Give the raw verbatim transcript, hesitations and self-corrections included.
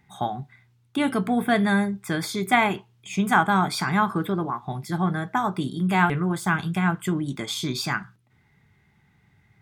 红。第二个部分呢，则是在寻找到想要合作的网红之后呢，到底应该要联络上应该要注意的事项。